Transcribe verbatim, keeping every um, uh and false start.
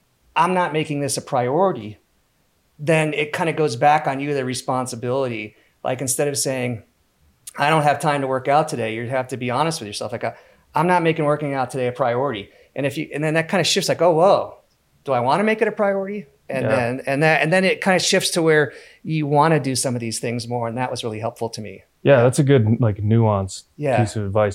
I'm not making this a priority, then it kind of goes back on you, the responsibility. Like instead of saying, I don't have time to work out today, you have to be honest with yourself. Like, I'm not making working out today a priority. And if you, and then that kind of shifts like, oh, whoa, do I want to make it a priority? And yeah. then, and that, and then it kind of shifts to where you want to do some of these things more. And that was really helpful to me. Yeah. That's a good like nuanced yeah. piece of advice.